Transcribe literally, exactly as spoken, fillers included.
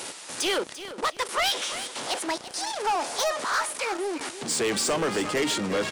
Dude, dude, what the freak? It's my evil imposter! Save summer vacation with